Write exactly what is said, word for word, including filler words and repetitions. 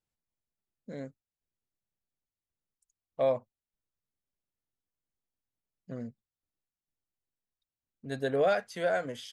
مم. اه. مم. ده دلوقتي بقى مش